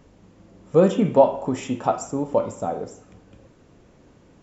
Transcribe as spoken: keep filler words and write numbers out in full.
Virgie bought Kushikatsu for Isaias